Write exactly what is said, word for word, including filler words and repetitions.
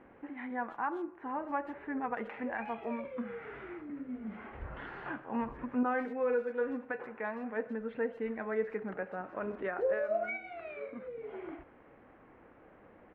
Ja, hier am Abend zu Hause weiter filmen, aber ich bin einfach um, um neun Uhr oder so, glaube ich, ins Bett gegangen, weil es mir so schlecht ging, aber jetzt geht es mir besser. Und ja, ähm...